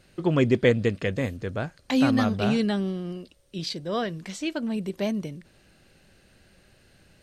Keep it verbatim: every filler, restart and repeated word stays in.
Kung may dependent ka din, di ba? Ayun Tama ang, ba? Ayun ang issue doon. Kasi pag may dependent,